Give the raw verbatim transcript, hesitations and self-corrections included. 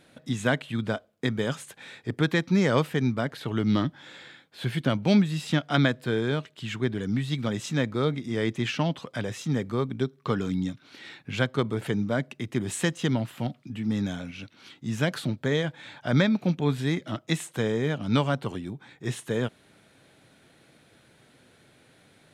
Isaac Judah Eberst est peut-être né à Offenbach sur le Main. Ce fut un bon musicien amateur qui jouait de la musique dans les synagogues et a été chantre à la synagogue de Cologne. Jacob Offenbach était le septième enfant du ménage. Isaac, son père, a même composé un Esther, un oratorio, Esther.